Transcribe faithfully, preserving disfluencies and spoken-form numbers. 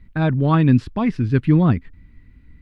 Add wine and spices if you like.